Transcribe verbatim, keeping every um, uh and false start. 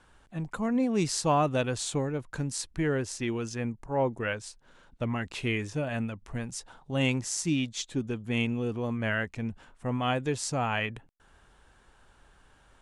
And Cornélie saw that a sort of conspiracy was in progress, the Marchesa and the Prince laying siege to the vain little American from either side.